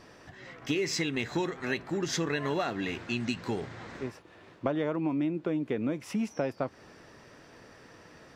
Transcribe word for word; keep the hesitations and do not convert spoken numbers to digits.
que es el mejor recurso renovable, indicó. Va a llegar un momento en que no exista esta